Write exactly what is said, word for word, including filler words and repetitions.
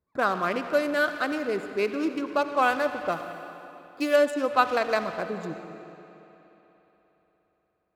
प्रामाणीकय ना आनी रेस्पेदूय दिवपाक कळना तुका. किळस येवपाक लागल्या म्हाका तुजी.